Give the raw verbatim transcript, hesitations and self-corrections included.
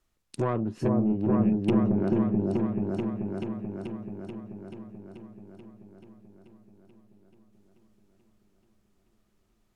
Vardır seninle ilgili.